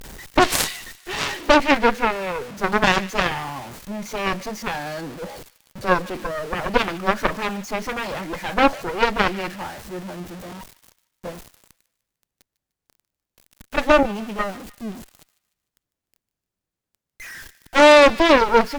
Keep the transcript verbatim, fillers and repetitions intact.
但是就是总的来讲，那些之前就这个老一点的歌手，他们其实现在也也还在活跃在乐团乐团之中。对，那你比较嗯。呃，对，我其实